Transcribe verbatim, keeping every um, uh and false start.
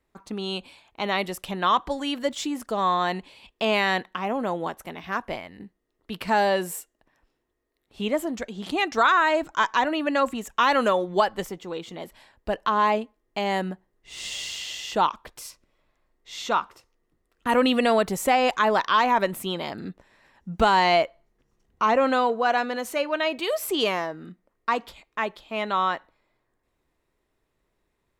to me, and I just cannot believe that she's gone, and I don't know what's going to happen because he doesn't, he can't drive. I, I don't even know if he's, I don't know what the situation is, but I am shocked, shocked. I don't even know what to say. I, I haven't seen him, but I don't know what I'm going to say when I do see him. I, I cannot,